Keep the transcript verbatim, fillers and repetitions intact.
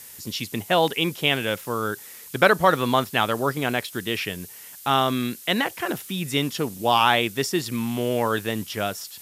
And she's been held in Canada for the better part of a month now. They're working on extradition. Um, and that kind of feeds into why this is more than just